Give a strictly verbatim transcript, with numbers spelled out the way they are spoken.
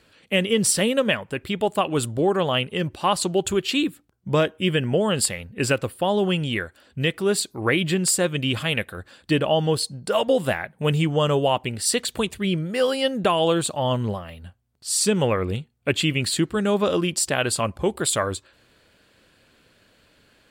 An insane amount that people thought was borderline impossible to achieve. But even more insane is that the following year, Nicholas Ragin seventy Heinecker did almost double that when he won a whopping six point three million dollars online. Similarly, achieving Supernova Elite status on PokerStars